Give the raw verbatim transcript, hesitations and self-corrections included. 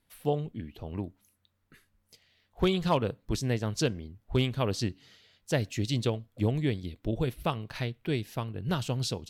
风雨同路。婚姻靠的不是那张证明，婚姻靠的是在绝境中永远也不会放开对方的那双手，